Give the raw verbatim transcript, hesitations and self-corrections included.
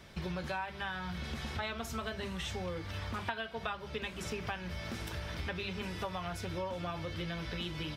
Gumagana. Kaya mas maganda yung sure. Ang tagal ko bago pinag-isipan nabilihin to, mga siguro umabot din ng three days.